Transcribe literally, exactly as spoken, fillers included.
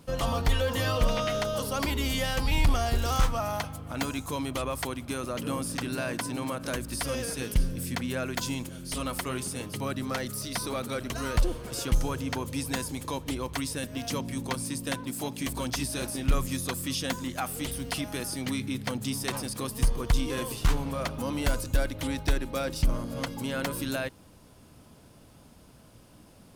I'm a killer deal. Oh, so me the hear me, my lover. I know they call me Baba for the girls, I don't see the lights. It no matter if the sun is set. If you be halogen, sun and fluorescent. Body mighty, so I got the bread. It's your body, but business me cop me up recently. Chop you consistently, fuck you if congested. In love you sufficiently, I fit to keep it. In we it on D settings, cause this body heavy. Mommy and daddy created the body. Me I know feel like